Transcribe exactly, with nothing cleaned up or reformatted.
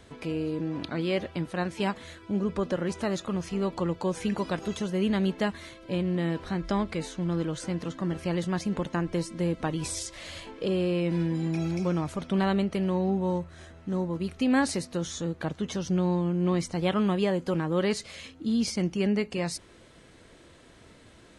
que ayer en Francia un grupo terrorista desconocido colocó cinco cartuchos de dinamita en eh, Printemps, que es uno de los centros comerciales más importantes de París. Eh, bueno, afortunadamente no hubo no hubo víctimas, estos eh, cartuchos no, no estallaron, no había detonadores y se entiende que así